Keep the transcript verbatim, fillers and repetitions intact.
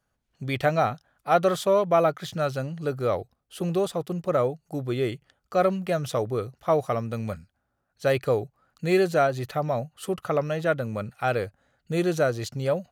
बिथाङा आदर्श बालाकृष्णजों लोगोआव सुंद' सावथुनफोराव गुबैयै कर्म गेम्सआवबो फाव खालामदोंमोन, जायखौ नैरोजा जिथाम आव शुट खालामनाय जादोंमोन आरो नैरोजा जिस्नि आव